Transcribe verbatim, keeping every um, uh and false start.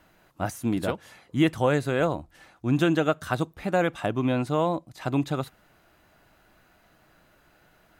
맞습니다. 그렇죠? 이에 더해서요. 운전자가 가속 페달을 밟으면서 자동차가